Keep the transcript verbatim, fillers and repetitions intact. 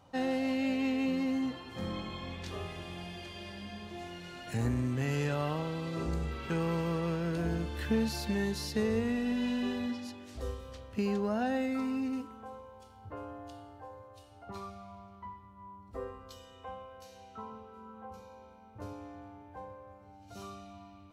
And may all your Christmases be white.